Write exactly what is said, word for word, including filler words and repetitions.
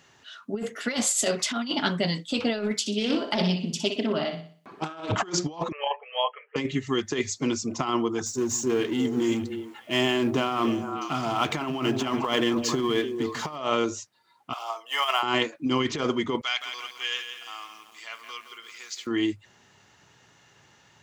with Chris. So Tony, I'm going to kick it over to you and you can take it away. Uh, Chris, welcome, welcome, welcome. Thank you for take, spending some time with us this uh, evening. And um, uh, I kind of want to jump right into it because um, you and I know each other. We go back a little bit. Um, we have a little bit of a history.